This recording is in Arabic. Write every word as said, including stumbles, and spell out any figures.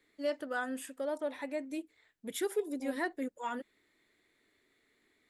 اللي هي بتبقى عن الشوكولاتة والحاجات دي، بتشوفي الفيديوهات بيبقوا عاملين